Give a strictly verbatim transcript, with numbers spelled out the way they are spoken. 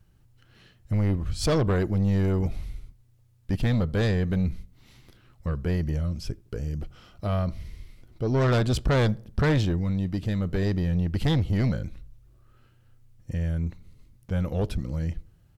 And we celebrate when you became a babe, and or a baby, I don't say babe. Um, but Lord, I just pray, praise you when you became a baby and you became human. And then ultimately